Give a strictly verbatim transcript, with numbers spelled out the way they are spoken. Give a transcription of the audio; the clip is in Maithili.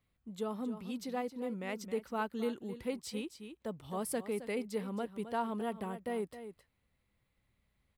जँ हम बीच रातिमे मैच देखबाक लेल उठैत छी तँ भऽ सकैत अछि जे हमर पिता हमरा डाँटथि।